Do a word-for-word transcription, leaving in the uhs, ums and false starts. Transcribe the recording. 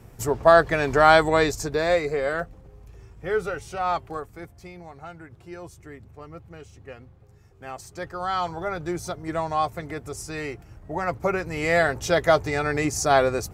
So we're parking in driveways today here. Here's our shop. We're at fifteen one hundred Keel Street, Plymouth, Michigan. Now stick around. We're going to do something you don't often get to see. We're going to put it in the air and check out the underneath side of this